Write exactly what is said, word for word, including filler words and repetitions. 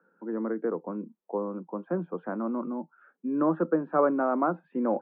lo que yo me reitero, con, con consenso. O sea, no, no, no, no se pensaba en nada más, sino